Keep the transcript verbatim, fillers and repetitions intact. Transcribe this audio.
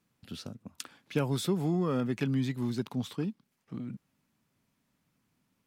tout ça, quoi. Pierre Rousseau, vous, avec quelle musique vous vous êtes construit ?